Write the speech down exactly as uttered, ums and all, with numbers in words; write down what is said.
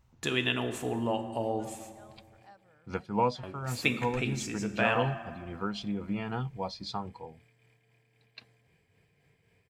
doing an awful lot of the philosopher and psychologist Friedrich Jodl at the University of Vienna was his uncle.